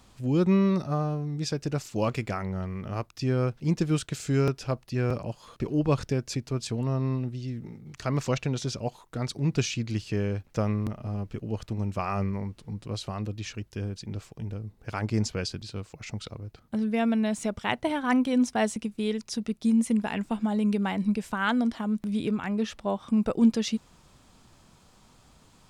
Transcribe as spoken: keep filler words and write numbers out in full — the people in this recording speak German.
wurden. Äh, wie seid ihr da vorgegangen? Habt ihr Interviews geführt? Habt ihr auch beobachtet Situationen? Wie kann man vorstellen, dass es auch ganz unterschiedliche dann äh, Beobachtungen waren und, und was waren da die Schritte jetzt in der, in der Herangehensweise dieser Forschungsarbeit? Also wir haben eine sehr breite Herangehensweise gewählt. Zu Beginn sind wir einfach mal in Gemeinden gefahren und haben, wie eben angesprochen, bei unterschiedlichen